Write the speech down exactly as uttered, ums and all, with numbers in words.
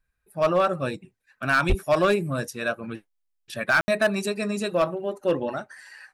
Follower হয়নি, মানে আমি ফলোইং হয়েছে এরকম বিষয়টা। আমি এটা নিজেকে নিজে গর্ববোধ করব না,